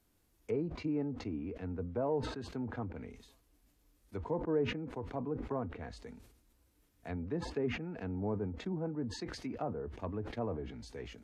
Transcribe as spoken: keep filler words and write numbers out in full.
A T and T and the Bell System Companies, the Corporation for Public Broadcasting, and this station and more than two hundred sixty other public television stations.